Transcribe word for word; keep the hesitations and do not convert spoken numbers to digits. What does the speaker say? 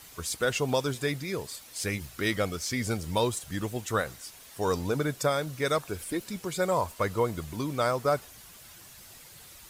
for special Mother's Day deals. Save big on the season's most beautiful trends. For a limited time, get up to fifty percent off by going to Blue Nile dot com.